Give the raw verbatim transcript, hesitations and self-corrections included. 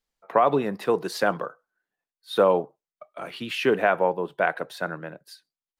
probably until December. So uh, he should have all those backup center minutes.